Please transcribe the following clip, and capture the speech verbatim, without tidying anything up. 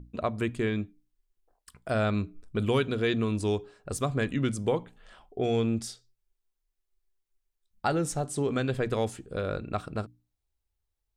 abwickeln, ähm, mit Leuten reden und so. Das macht mir halt übelst Bock. Und alles hat so im Endeffekt darauf äh, nach, nach